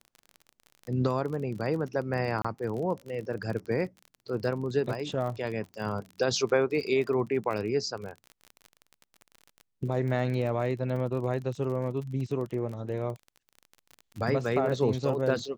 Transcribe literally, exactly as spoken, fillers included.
इंदौर में नहीं भाई, मतलब मैं यहाँ पे हूँ अपने इधर घर पे। तो इधर मुझे भाई अच्छा। क्या कहते हैं, दस रुपए की एक रोटी पड़ रही है इस समय। भाई महंगी है भाई, इतने में तो भाई दस रुपए में तो बीस रोटी बना देगा। भाई बस भाई मैं साढ़े तीन सोचता सौ हूँ रुपये दस रुपए